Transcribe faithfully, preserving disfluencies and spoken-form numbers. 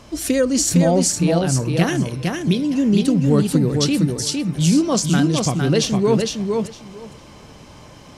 Fairly small scale and organic, meaning you need to work for your achievements. You must manage population growth